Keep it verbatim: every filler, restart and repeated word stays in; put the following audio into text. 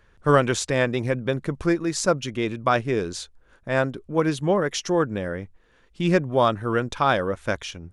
Her understanding had been completely subjugated by his, and, what is more extraordinary, he had won her entire affection.